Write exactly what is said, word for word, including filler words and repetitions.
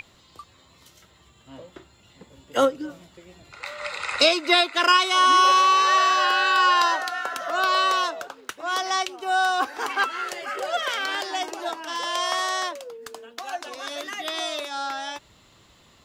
Oh, A J Karaya! Wow! Walang jo! Walang jo ka!